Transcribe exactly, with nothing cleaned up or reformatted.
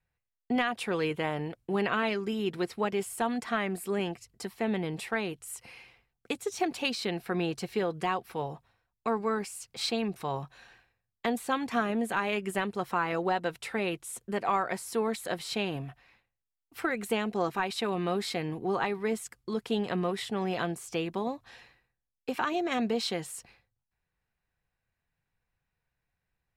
Naturally, then, when I lead with what is sometimes linked to feminine traits, it's a temptation for me to feel doubtful, or worse, shameful, and sometimes I exemplify a web of traits that are a source of shame. For example, if I show emotion, will I risk looking emotionally unstable? If I am ambitious,